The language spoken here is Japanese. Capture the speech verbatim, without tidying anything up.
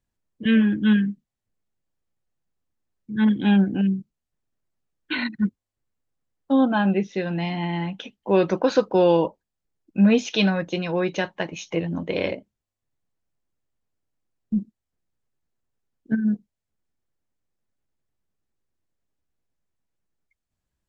うんうん。うんうんうん。そうなんですよね。結構どこそこ無意識のうちに置いちゃったりしてるので。うんうん